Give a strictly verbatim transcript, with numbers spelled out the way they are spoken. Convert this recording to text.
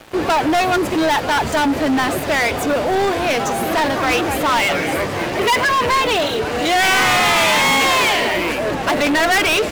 But no one's going to let that dampen their spirits. We're all here to celebrate science. Is everyone ready? Yay! I think they're ready.